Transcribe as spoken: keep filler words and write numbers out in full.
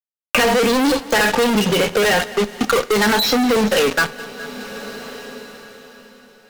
Caserini sarà quindi il direttore artistico della nascente impresa.